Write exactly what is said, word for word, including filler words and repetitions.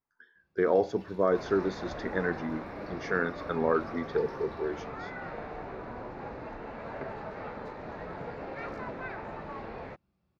They also provide services to energy, insurance, and large retail corporations.